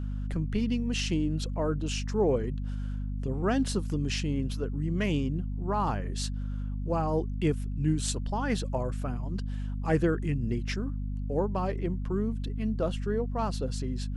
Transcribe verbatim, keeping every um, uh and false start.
competing machines are destroyed, the rents of the machines that remain rise, while if new supplies are found, either in nature or by improved industrial processes,